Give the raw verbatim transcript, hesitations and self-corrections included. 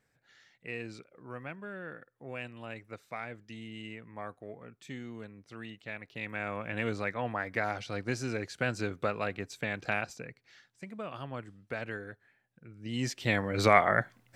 is remember when like the five D Mark two and three kind of came out and it was like, oh my gosh, like this is expensive, but like it's fantastic. Think about how much better these cameras are.